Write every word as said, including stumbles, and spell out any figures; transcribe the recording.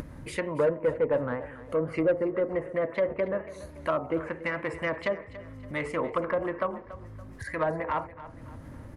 Notification बंद कैसे करना है, तो हम सीधा चलते हैं अपने स्नैपचैट के अंदर। तो आप देख सकते हैं यहाँ पे स्नैपचैट, मैं इसे ओपन कर लेता हूँ। उसके बाद में आप